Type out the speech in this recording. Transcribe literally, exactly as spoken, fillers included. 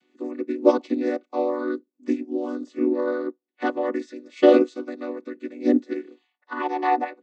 going to be watching it are the ones who are have already seen the show, so they know what they're getting into. I don't know.